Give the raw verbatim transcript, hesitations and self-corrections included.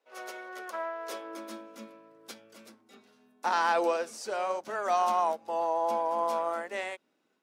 I was sober all morning.